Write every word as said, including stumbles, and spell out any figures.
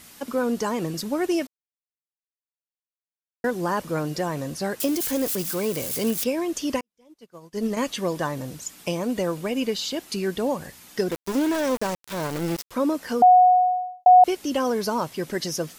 Lab-grown diamonds worthy of lab-grown diamonds are independently graded and guaranteed identical to natural diamonds, and they're ready to ship to your door. Go to Blue Nile dot com and use promo code fifty dollars off your purchase of